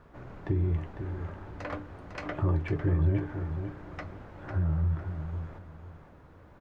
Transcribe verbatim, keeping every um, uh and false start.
the electric razor. Um,